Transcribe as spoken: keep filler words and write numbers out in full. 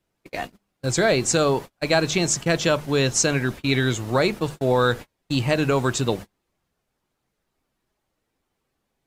again. That's right. So I got a chance to catch up with Senator Peters right before he headed over to the